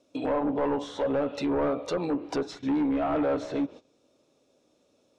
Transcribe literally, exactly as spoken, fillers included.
وأفضل الصلاة وأتم التسليم على سيدنا